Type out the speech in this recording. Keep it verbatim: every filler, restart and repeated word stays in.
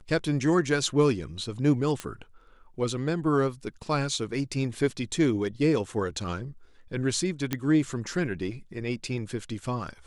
Captain George S. Williams of New Milford was a member of the class of eighteen fifty-two at Yale for a time and received a degree from Trinity in eighteen fifty-five.